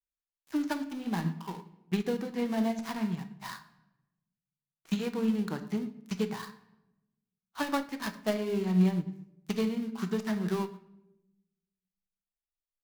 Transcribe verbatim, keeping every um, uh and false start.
충성심이 많고 믿어도 될 만한 사람이었다. 뒤에 보이는 것은 지게다. 헐버트 박사에 의하면 지게는 구조상으로